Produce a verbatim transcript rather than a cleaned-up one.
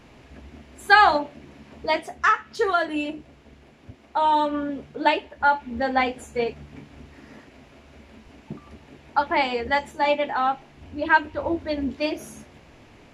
So let's actually um light up the light stick. Okay, let's light it up. We have to open this